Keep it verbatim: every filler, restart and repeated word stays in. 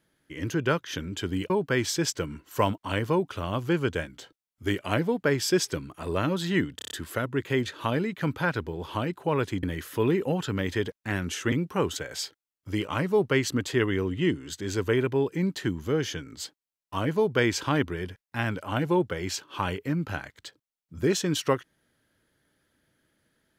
Introduction to the IVO-based system from Ivoclar Vivident. The IVO-based system allows you to fabricate highly compatible high quality in a fully automated and shrinking process. The IVO-based material used is available in two versions, IVO-based Hybrid and IVO-based High Impact. This instruction